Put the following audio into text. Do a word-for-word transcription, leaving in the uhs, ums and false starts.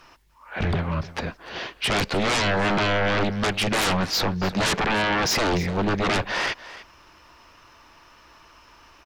è rilevante. Certo, io lo immaginavo, insomma, dietro, sì, voglio dire,